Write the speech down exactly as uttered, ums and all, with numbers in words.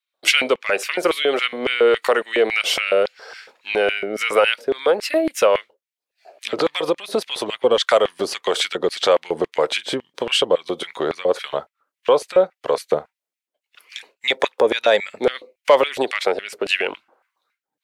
przyszedłem do Państwa, więc rozumiem, że my korygujemy nasze zeznania w tym momencie i co? To jest bardzo prosty sposób. Nakładasz karę w wysokości tego, co trzeba było wypłacić i proszę bardzo, dziękuję, załatwione. Proste? Proste. Nie podpowiadajmy. No, Paweł, już nie patrz na ciebie z podziwiem.